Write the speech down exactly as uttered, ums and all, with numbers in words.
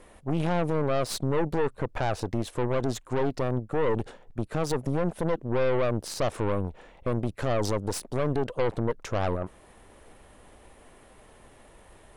We have in us nobler capacities for what is great and good because of the infinite woe and suffering, and because of the splendid ultimate triumph.